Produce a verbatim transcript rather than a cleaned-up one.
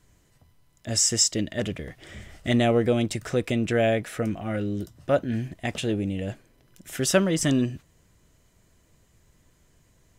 assistant editor. And now we're going to click and drag from our button. Actually, we need a, for some reason,